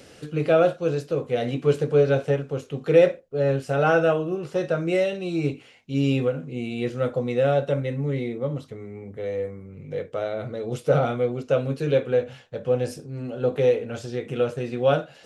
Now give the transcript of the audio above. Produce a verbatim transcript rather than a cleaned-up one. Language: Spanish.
explicabas pues esto, que allí pues te puedes hacer pues tu crepe, eh, salada o dulce también y, y bueno, y es una comida también muy, vamos, que, que me, pa- me gusta, me gusta mucho y le, ple- le pones mm, lo que, no sé si aquí lo hacéis igual,